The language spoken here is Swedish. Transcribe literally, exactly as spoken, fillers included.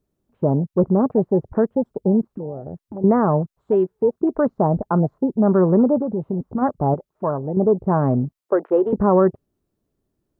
with mattresses purchased in-store. And now, save fifty percent on the Sleep Number limited edition smart bed for a limited time. For J D Power